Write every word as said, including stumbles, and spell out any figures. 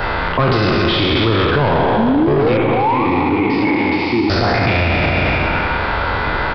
I didn't think she would have gone.